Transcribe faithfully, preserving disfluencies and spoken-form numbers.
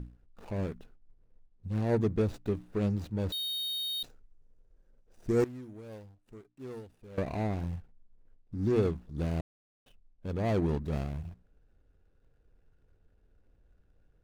Heart, now the best of friends must fare you well, for ill fare I. Live, lad, and I will die.